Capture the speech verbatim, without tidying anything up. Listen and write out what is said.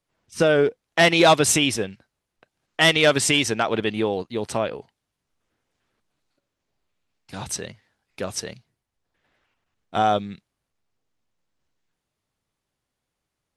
So any other season, any other season, that would have been your your title. Gutting, gutting. Um,